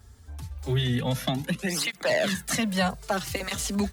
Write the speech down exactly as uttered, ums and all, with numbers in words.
Oui, enfin. Super, très bien, parfait, merci beaucoup.